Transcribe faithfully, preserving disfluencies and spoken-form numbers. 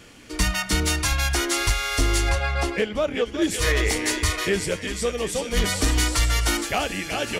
El barrio triste, desde Atilso de los Hombres, Cari Gallo.